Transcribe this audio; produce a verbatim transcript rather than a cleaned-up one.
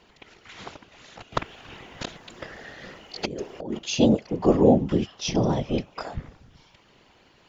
Ты очень грубый человек.